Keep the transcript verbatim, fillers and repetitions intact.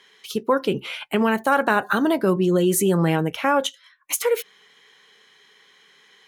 keep working. And when I thought about, I'm going to go be lazy and lay on the couch, I started